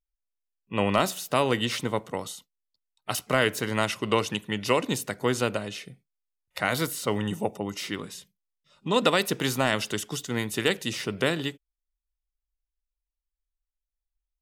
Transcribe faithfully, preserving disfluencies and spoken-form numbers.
Но у нас встал логичный вопрос. А справится ли наш художник Midjourney с такой задачей? Кажется, у него получилось. Но давайте признаем, что искусственный интеллект еще далек